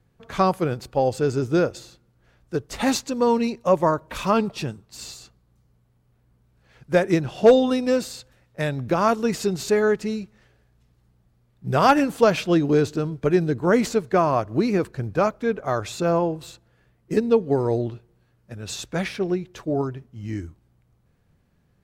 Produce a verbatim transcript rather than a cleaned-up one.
confidence, Paul says, is this: the testimony of our conscience, that in holiness and godly sincerity, not in fleshly wisdom, but in the grace of God, we have conducted ourselves in the world, and especially toward you.